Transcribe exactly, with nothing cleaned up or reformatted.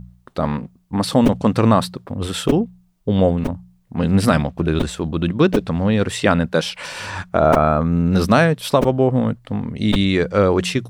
там масовного контрнаступу ЗСУ, умовно. Ми не знаємо, куди ЗСУ будуть бити, тому і росіяни теж е, не знають, слава Богу, і е, очікують